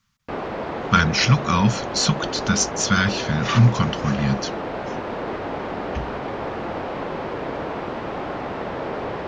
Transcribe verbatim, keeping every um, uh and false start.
Beim Schluckauf zuckt das Zwerchfell unkontrolliert.